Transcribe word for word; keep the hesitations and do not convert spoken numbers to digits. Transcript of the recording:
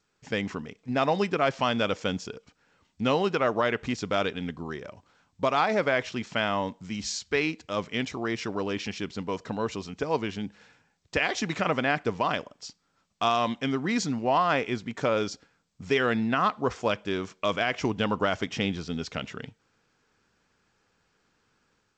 thing for me. Not only did I find that offensive, not only did I write a piece about it in Negrio, but I have actually found the spate of interracial relationships in both commercials and television to actually be kind of an act of violence. Um, and the reason why is because they're not reflective of actual demographic changes in this country.